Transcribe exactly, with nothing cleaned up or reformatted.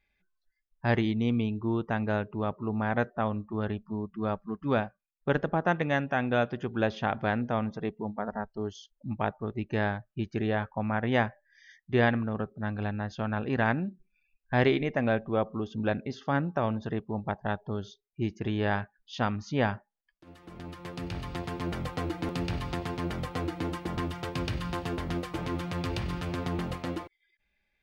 Hari ini Minggu tanggal dua puluh Maret tahun dua ribu dua puluh dua, bertepatan dengan tanggal tujuh belas Sya'ban tahun seribu empat ratus empat puluh tiga Hijriah Qamariyah. Dan menurut penanggalan nasional Iran, hari ini tanggal dua puluh sembilan Isfan tahun seribu empat ratus Hijriah Syamsiyah.